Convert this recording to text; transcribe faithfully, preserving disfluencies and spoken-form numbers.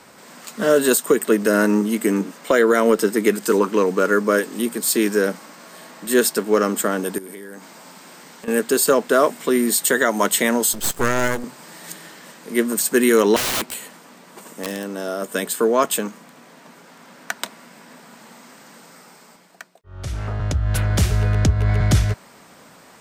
Uh, just quickly done. You can play around with it to get it to look a little better, but you can see the gist of what I'm trying to do here. And if this helped out, please check out my channel, subscribe, give this video a like, and uh, thanks for watching.